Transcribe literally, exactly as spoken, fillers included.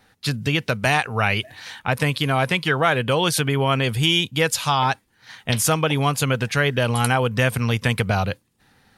to get the bat right. I think, you know, I think you're right. Adolis would be one. If he gets hot and somebody wants him at the trade deadline, I would definitely think about it.